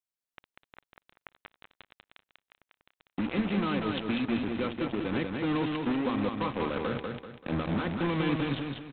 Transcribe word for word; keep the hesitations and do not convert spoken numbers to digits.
The engine idle speed is adjusted with an external screw on the throttle lever, and the maximum engine